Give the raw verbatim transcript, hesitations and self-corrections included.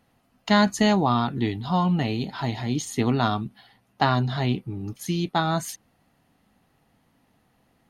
家姐話聯康里係喺小欖，但係唔知巴士